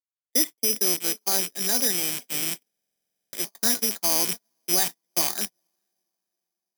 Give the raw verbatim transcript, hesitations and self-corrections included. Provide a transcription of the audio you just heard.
This takeover caused another name change, which is currently called West Bar.